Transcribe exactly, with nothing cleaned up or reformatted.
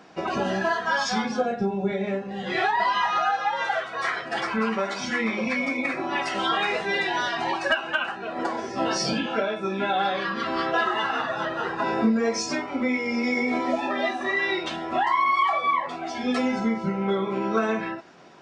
She's like the wind through my tree. She cries the night next to me. She leads me through moonlight.